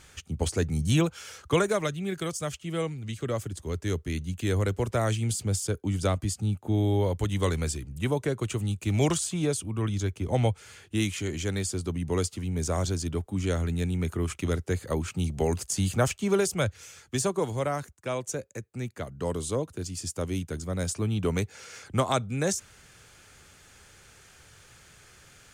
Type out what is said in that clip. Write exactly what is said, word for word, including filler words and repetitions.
Poslední díl. Kolega Vladimír Kroc navštívil východoafrickou Etiopii. Díky jeho reportážím jsme se už v zápisníku podívali mezi divoké kočovníky Mursie z údolí řeky Omo. Jejichž ženy se zdobí bolestivými zářezy do kůže a hliněnými kroužky v rtech a ušních boltcích. Navštívili jsme vysoko v horách tkalce etnika Dorzo, kteří si stavějí takzvané sloní domy. No a dnes